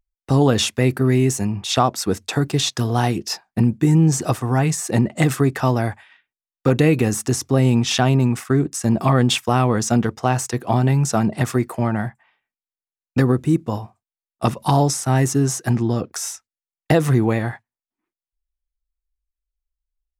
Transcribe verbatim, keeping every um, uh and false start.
Polish bakeries and shops with Turkish delight and bins of rice in every color, bodegas displaying shining fruits and orange flowers under plastic awnings on every corner. There were people of all sizes and looks, everywhere.